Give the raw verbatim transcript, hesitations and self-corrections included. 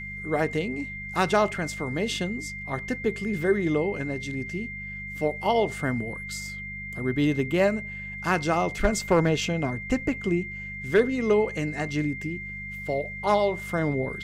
writing, agile transformations are typically very low in agility for all frameworks. I repeat it again, agile transformations are typically very low in agility for all frameworks.